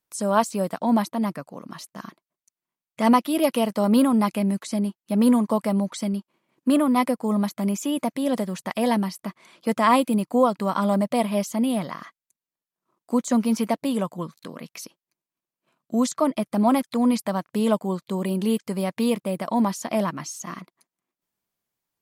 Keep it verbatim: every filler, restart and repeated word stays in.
katsoo asioita omasta näkökulmastaan. Tämä kirja kertoo minun näkemykseni ja minun kokemukseni, minun näkökulmastani siitä piilotetusta elämästä, jota äitini kuoltua aloimme perheessäni elää. Kutsunkin sitä piilokulttuuriksi. Uskon, että monet tunnistavat piilokulttuuriin liittyviä piirteitä omassa elämässään.